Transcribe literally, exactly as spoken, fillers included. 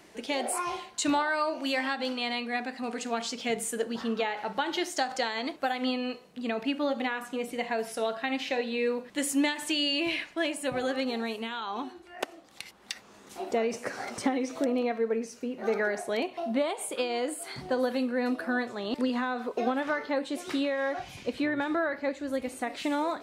The kids. Tomorrow we are having Nana and Grandpa come over to watch the kids so that we can get a bunch of stuff done. But I mean, you know, people have been asking to see the house, so I'll kind of show you this messy place that we're living in right now. Daddy's, Daddy's cleaning everybody's feet vigorously. This is the living room currently. We have one of our couches here. If you remember, our couch was like a sectional.